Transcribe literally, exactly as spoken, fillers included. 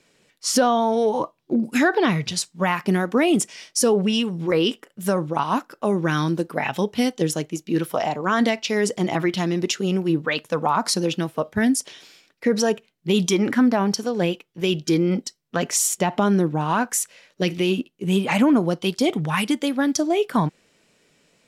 So Herb and I are just racking our brains. So we rake the rock around the gravel pit. There's like these beautiful Adirondack chairs. And every time in between, we rake the rock so there's no footprints. Herb's like, they didn't come down to the lake. They didn't like step on the rocks. Like they, they, I don't know what they did. Why did they rent a lake home?